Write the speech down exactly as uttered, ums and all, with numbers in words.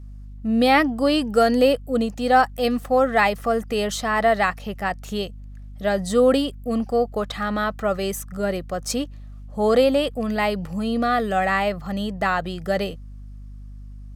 म्याकगुइगनले उनीतिर M four rifle तेर्स्याएर राखेका थिए र जोडी उनको कोठामा प्रवेश गरेपछि होरेले उनलाई भुइँमा लडाए भनी दाबी गरे।